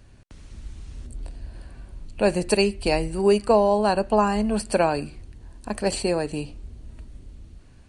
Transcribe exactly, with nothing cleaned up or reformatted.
Roedd y dreigiau ddwy gôl ar y blaen wrth droi, ac felly oedd hi.